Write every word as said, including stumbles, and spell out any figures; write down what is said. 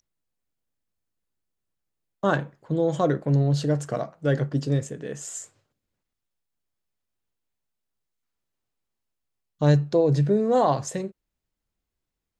はい。この春、このしがつから大学いちねん生です。あえっと、自分は専